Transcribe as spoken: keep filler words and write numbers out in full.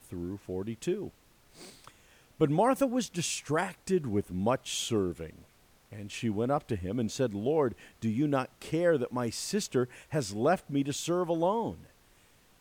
through forty-two. But Martha was distracted with much serving. And she went up to him and said, Lord, do you not care that my sister has left me to serve alone?